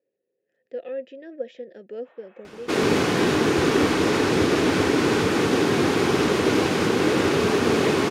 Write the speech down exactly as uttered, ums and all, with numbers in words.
The original version above will probably be